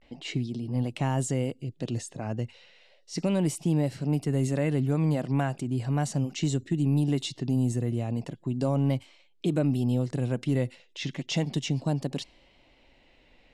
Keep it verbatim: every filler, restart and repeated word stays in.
civili nelle case e per le strade. Secondo le stime fornite da Israele, gli uomini armati di Hamas hanno ucciso più di mille cittadini israeliani, tra cui donne e bambini, oltre a rapire circa centocinquanta persone.